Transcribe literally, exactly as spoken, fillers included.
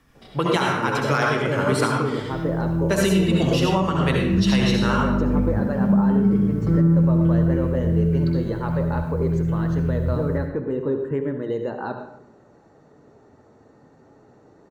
บางอย่างอาจจะกลายเป็นปัญหาด้วยซ้ำแต่สิ่งที่ผมเชื่อว่ามันเป็นชัยชนะ